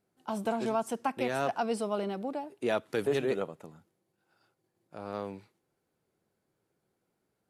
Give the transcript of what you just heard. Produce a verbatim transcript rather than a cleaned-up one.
A zdražovat se tak, jak já, jste avizovali, nebude? Já pevně... Dodavatele. Um,